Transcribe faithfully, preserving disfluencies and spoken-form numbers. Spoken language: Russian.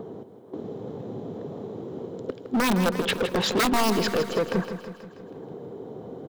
Монеточка, последняя дискотека.